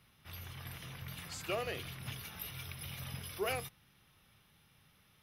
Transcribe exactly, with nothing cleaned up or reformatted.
Stunning. Breath.